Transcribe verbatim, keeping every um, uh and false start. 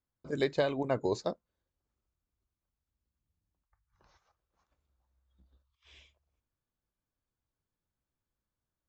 ¿Le echas alguna cosa?